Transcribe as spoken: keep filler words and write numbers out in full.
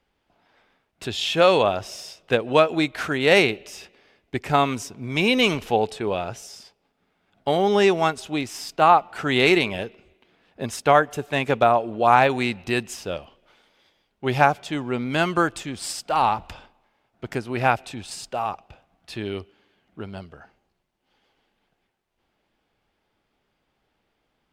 to show us that what we create becomes meaningful to us only once we stop creating it and start to think about why we did so. We have to remember to stop because we have to stop to remember.